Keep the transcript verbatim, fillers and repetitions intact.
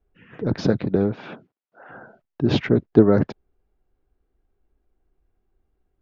executive, district director,